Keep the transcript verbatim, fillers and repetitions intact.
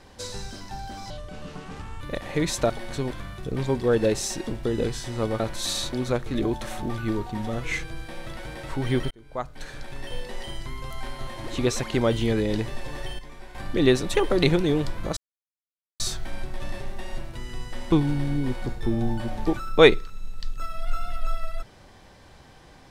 É, Restart, eu não vou guardar esse, vou perder esses abacates. Vou usar aquele outro full heal aqui embaixo. Full heal que eu tenho quatro. Tira essa queimadinha dele. Beleza, não tinha perder heal nenhum. Nossa. Oi.